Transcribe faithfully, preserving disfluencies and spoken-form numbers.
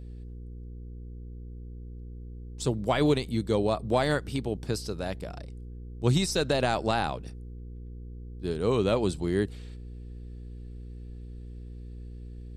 So why wouldn't you go up? Why aren't people pissed at that guy? Well, he said that out loud. That, oh, that was weird.